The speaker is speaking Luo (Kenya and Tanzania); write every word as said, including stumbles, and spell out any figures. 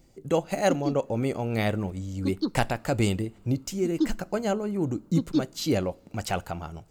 doher mondo omi ong'erno ywe kata ka bende nitiere kaka onyalo yudo ip machielo machal kamano.